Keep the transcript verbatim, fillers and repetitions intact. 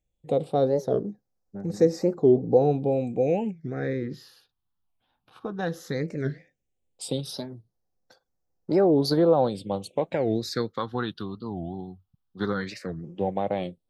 Tentaram fazer, sabe? Não sei Uhum. se ficou bom, bom, bom, mas ficou decente, né? Sim, sim. E os vilões, mano? Qual que é o seu favorito do vilões de filme do Homem-Aranha?